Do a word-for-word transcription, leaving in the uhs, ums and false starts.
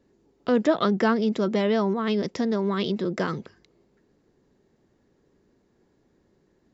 A drop of gunk into a barrel of wine will turn the wine into gunk